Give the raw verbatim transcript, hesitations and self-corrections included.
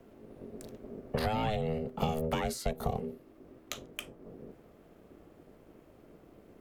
Drawing of bicycle.